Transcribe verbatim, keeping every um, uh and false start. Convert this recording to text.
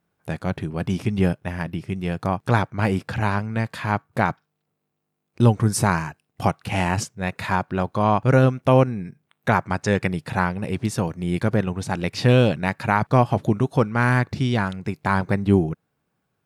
แต่ก็ถือว่าดีขึ้นเยอะนะฮะดีขึ้นเยอะก็กลับมาอีกครั้งนะครับกับลงทุนศาสตร์พอดแคสต์นะครับแล้วก็เริ่มต้นกลับมาเจอกันอีกครั้งในเอพิโซดนี้ก็เป็นลงทุนศาสตร์เลคเชอร์นะครับก็ขอบคุณทุกคนมากที่ยังติดตามกันอยู่